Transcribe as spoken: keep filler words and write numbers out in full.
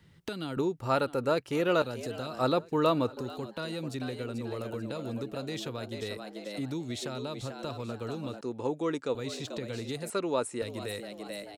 ಕುಟ್ಟನಾಡು ಭಾರತದ ಕೇರಳ ರಾಜ್ಯದ ಅಲಪ್ಪುಳ ಮತ್ತು ಕೊಟ್ಟಾಯಂ ಜಿಲ್ಲೆಗಳನ್ನು ಒಳಗೊಂಡ ಒಂದು ಪ್ರದೇಶವಾಗಿದೆ, ಇದು ವಿಶಾಲ ಭತ್ತ ಹೊಲಗಳು ಮತ್ತು ಭೌಗೋಳಿಕ ವೈಶಿಷ್ಟ್ಯಗಳಿಗೆ ಹೆಸರುವಾಸಿಯಾಗಿದೆ.